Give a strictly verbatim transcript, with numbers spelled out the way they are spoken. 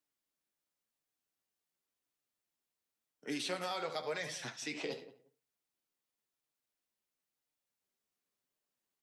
Y yo no hablo japonés, así que...